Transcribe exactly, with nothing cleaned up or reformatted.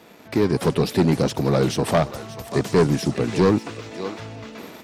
de fotos cínicas como la del sofá de Pedro y Super Yol,